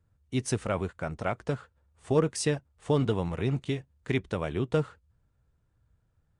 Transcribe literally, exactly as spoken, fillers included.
и цифровых контрактах, Форексе, фондовом рынке, криптовалютах,